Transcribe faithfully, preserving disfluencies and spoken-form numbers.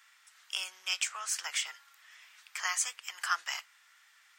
in natural selection, classic and combat.